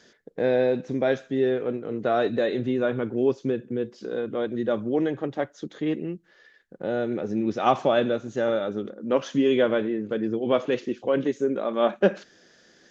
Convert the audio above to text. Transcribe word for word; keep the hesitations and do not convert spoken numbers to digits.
äh, zum Beispiel und, und da, da irgendwie, sag ich mal, groß mit, mit äh, Leuten, die da wohnen, in Kontakt zu treten. Ähm, also in den U S A vor allem, das ist ja also noch schwieriger, weil die, weil die so oberflächlich freundlich sind, aber